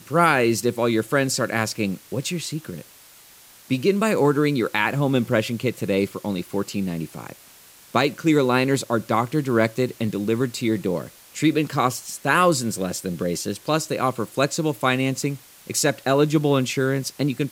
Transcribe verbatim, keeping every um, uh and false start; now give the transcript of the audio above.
surprised if all your friends start asking, what's your secret? Begin by ordering your at-home impression kit today for only fourteen ninety-five. Byte Clear aligners are doctor-directed and delivered to your door. Treatment costs thousands less than braces, plus they offer flexible financing, accept eligible insurance, and you can